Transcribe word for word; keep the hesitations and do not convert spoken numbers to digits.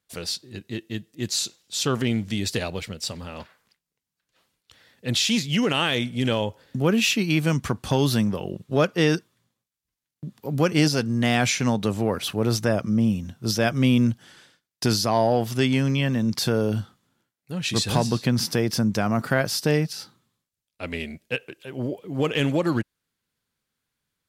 office. It, it, it it's serving the establishment somehow. And she's, you and I, you know, what is she even proposing though? What is, what is a national divorce? What does that mean? Does that mean dissolve the union into no, she Republican says, states and Democrat states? I mean, what, and what are